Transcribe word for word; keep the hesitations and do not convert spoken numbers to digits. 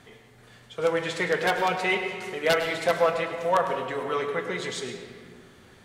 So then we just take our Teflon tape. Maybe you haven't used Teflon tape before. I'm going to do it really quickly just so you